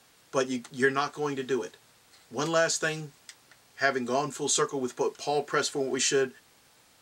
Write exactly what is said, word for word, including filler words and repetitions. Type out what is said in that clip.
but you, you're not going to do it. One last thing, having gone full circle with what Paul pressed for what we should,